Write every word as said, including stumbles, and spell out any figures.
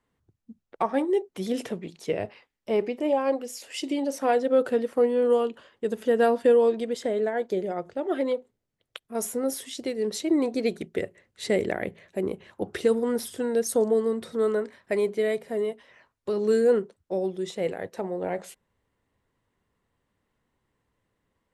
Aynı değil tabii ki. Eee, bir de, yani, biz sushi deyince sadece böyle California roll ya da Philadelphia roll gibi şeyler geliyor akla ama, hani, aslında sushi dediğim şey nigiri gibi şeyler. Hani, o pilavın üstünde somonun, tunanın, hani, direkt, hani, balığın olduğu şeyler tam olarak